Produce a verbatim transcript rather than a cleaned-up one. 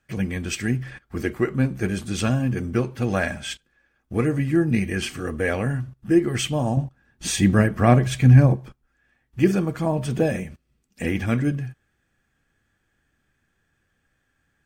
industry with equipment that is designed and built to last. Whatever your need is for a baler, big or small, Sebright Products can help. Give them a call today, eight hundred